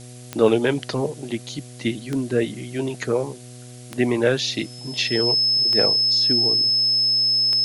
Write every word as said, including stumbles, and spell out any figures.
Dans le même temps, l'équipe des Hyundai Unicorns déménage chez Incheon vers Suwon.